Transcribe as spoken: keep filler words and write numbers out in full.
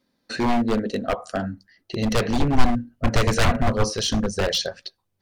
fühlen wir mit den Opfern, den Hinterbliebenen und der gesamten russischen Gesellschaft.